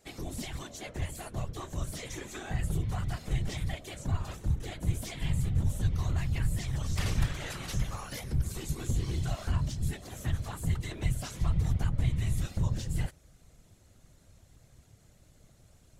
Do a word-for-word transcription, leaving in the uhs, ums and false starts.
Com zéro de G P S dans você. Tu veux un sous par ta pédère, t'inquiète pas. Peut-être les C R S, c'est pour ceux qu'on a cassé. Si je me suis mis dans le rap, c'est pour faire passer des messages, pas pour taper des œufs.